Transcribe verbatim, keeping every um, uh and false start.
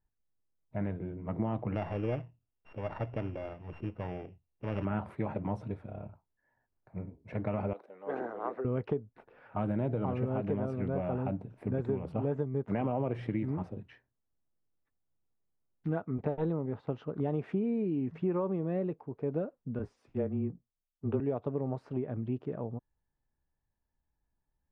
كان المجموعة كلها حلوة، سواء حتى الموسيقى و طبعا معاه في واحد مصري، فكان مشجع الواحد أكتر إن هو يشوف الفيديو. عمرو واكد. اه ده نادر لما أشوف عمرو حد واكد مصري انا ده يبقى خلاص. حد في البطولة، لازم صح؟ لازم ندخل. ونعمل عمر الشريف ما م? حصلتش. لا متهيألي ما بيحصلش يعني في في رامي مالك وكده، بس يعني دول يعتبروا مصري امريكي او